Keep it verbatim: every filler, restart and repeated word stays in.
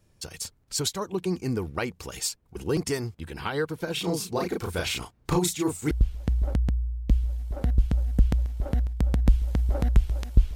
sites. So start looking in the right place. With LinkedIn, you can hire professionals like a professional. Post your free...